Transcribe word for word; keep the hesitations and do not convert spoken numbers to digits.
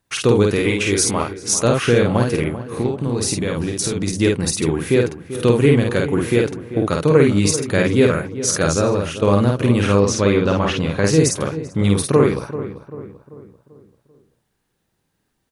что в этой речи Эсма, ставшая матерью, хлопнула себя в лицо бездетностью Ульфет, в то время как Ульфет, у которой есть карьера, сказала, что она принижала свое домашнее хозяйство, не устроила.